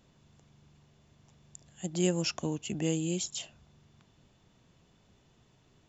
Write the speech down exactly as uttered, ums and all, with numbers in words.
а девушка у тебя есть